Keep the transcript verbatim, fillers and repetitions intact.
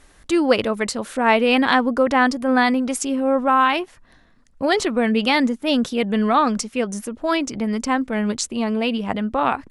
Do wait over till Friday, and I will go down to the landing to see her arrive." Winterbourne began to think he had been wrong to feel disappointed in the temper in which the young lady had embarked.